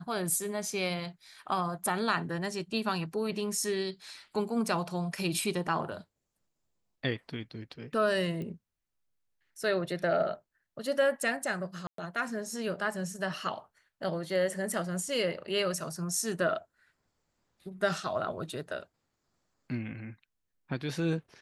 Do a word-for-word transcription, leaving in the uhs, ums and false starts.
或者是那些呃展览的那些地方，也不一定是公共交通可以去得到的。哎，对对对。对，所以我觉得，我觉得讲讲都好啦，大城市有大城市的好，那我觉得可能小城市也有也有小城市的的好啦，我觉得。嗯嗯，它就是